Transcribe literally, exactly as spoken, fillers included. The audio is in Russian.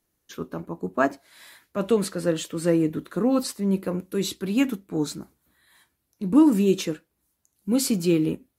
что там покупать. Потом сказали, что заедут к родственникам, то есть приедут поздно. И был вечер. Мы сидели.